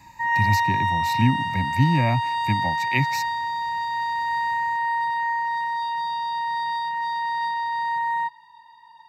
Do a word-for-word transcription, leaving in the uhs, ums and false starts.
det, der sker i vores liv, hvem vi er, hvem vores eks.